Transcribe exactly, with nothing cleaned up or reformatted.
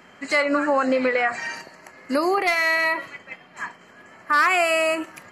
बेचारी नूं फोन नहीं मिलिया। नूर हाय